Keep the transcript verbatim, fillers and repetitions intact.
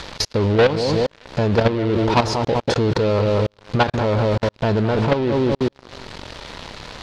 the walls, and then we will pass to the mapper, and the mapper will